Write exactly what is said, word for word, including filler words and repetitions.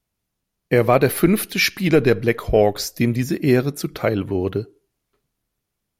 Er war der fünfte Spieler der Black Hawks, dem diese Ehre zuteil wurde.